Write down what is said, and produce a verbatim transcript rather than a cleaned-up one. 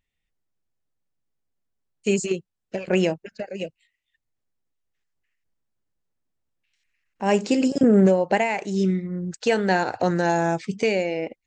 Sí, sí, el río, nuestro río. Ay, qué lindo. Pará, ¿y mm, qué onda? ¿Onda? ¿Fuiste?